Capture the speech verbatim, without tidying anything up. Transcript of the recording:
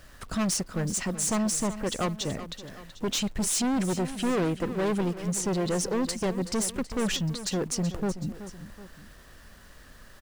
consequence had some separate object, which he pursued with a fury that Waverley considered as altogether disproportioned to its importance.